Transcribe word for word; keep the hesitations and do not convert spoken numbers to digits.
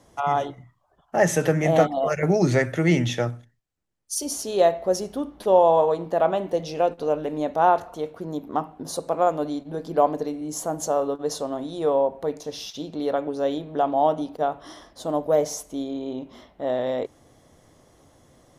Hai. Ah, è stato ambientato a Eh, Ragusa, in provincia. sì, sì, è quasi tutto interamente girato dalle mie parti e quindi ma sto parlando di due chilometri di distanza da dove sono io, poi Crescigli, Ragusa Ibla, Modica, sono questi. eh,